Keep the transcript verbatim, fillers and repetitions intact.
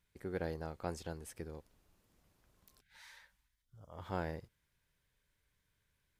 行くぐらいな感じなんですけど。はい。